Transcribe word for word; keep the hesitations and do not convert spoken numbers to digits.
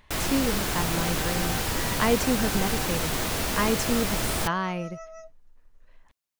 too have had my dream. I too have meditated. I too have sighed.